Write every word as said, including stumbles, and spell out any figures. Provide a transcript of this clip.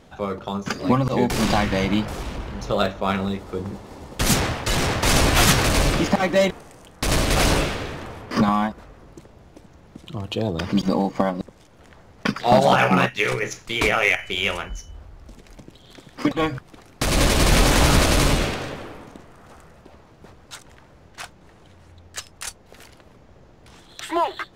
for constantly. One of the orcs tagged eighty. Until I finally couldn't. He's tagged eighty. No. Oh, jelly. He's the orc forever. All I want to do is feel your feelings. Window. Smoke!